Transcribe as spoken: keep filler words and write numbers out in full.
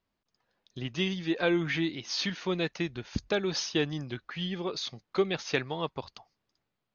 Les dérivés halogés et sulfonatés de phthalocyanine de cuivre sont commercialement importants.